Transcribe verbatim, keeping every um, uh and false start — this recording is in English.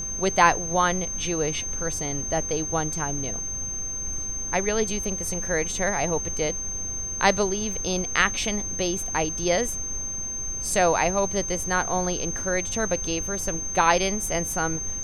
with that one Jewish person that they one time knew. I really do think this encouraged her. I hope it did. I believe in action-based ideas. So I hope that this not only encouraged her, but gave her some guidance and some